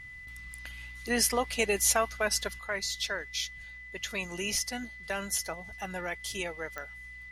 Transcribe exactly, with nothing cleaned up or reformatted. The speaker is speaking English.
It is located south-west of Christchurch, between Leiston, Dunstall and the Rakaia River.